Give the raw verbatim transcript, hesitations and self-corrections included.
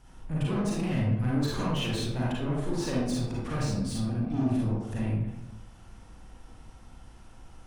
And once again I was conscious of that awful sense of the presence of an evil thing.